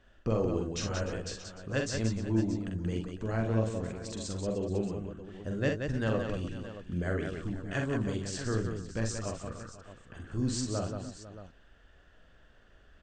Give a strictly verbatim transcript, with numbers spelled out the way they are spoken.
Bo would try it. Let him woo and make bridal offerings to some other woman, and let Penelope marry whoever makes her the best offer, and whose slut